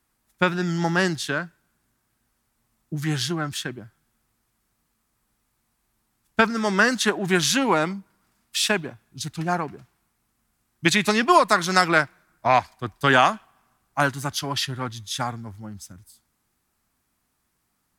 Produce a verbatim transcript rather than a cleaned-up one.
w pewnym momencie uwierzyłem w siebie. W pewnym momencie uwierzyłem w siebie, że to ja robię. Wiecie, i to nie było tak, że nagle, a, to, to ja, ale to zaczęło się rodzić ziarno w moim sercu.